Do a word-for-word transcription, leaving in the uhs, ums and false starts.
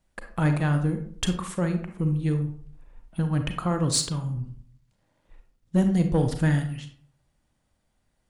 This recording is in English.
I gather, took fright from you and went to Cardlestone. Then they both vanished.